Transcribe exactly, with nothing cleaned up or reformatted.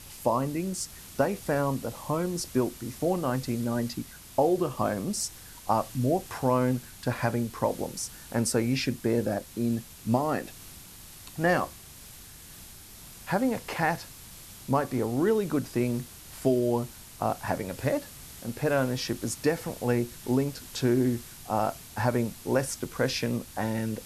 findings, they found that homes built before nineteen ninety, older homes, are more prone to having problems. And so you should bear that in mind. Now, having a cat might be a really good thing for uh, having a pet, and pet ownership is definitely linked to uh, having less depression and